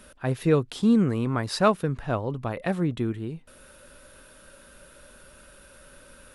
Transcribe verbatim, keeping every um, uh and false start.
I feel keenly myself impelled by every duty